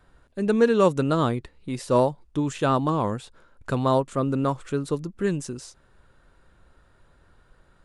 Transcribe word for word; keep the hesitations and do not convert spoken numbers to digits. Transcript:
In the middle of the night, he saw two shamars come out from the nostrils of the princess.